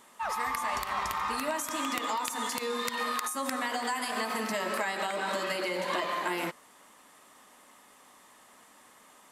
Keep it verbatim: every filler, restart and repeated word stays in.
It's very exciting. The U S team did awesome too. Silver medal, that ain't nothing to cry about, though they did, but I...